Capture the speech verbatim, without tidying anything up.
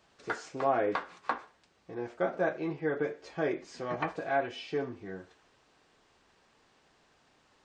to slide. And I've got that in here a bit tight, so I'll have to add a shim here.